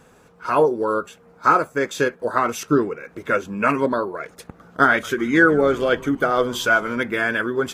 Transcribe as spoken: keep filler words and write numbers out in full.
how it works, how to fix it, or how to screw with it, because none of them are right. All right, so the year was like two thousand seven, and again, everyone's